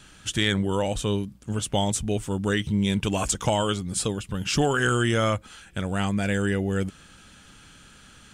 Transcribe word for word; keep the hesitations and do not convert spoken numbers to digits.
understand we're also responsible for breaking into lots of cars in the Silver Spring Shore area and around that area where